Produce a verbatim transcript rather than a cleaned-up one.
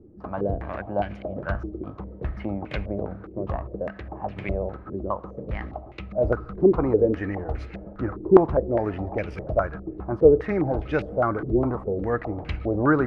time I learned what I've learned at university to a real project that has real results at the end. As a company of engineers, you know, cool technologies get us excited. And so the team has just found it wonderful working with really